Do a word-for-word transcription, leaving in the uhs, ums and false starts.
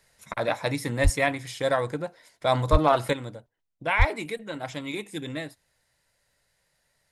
في حد- حديث الناس يعني في الشارع وكده، فقام مطلع الفيلم ده. ده عادي جدا عشان يجذب الناس.